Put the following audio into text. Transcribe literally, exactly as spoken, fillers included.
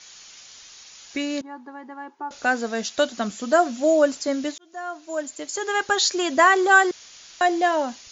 Вперед, давай, давай, показывай, что ты там с удовольствием, без удовольствия. Все, давай пошли, да, ля-ля-ля.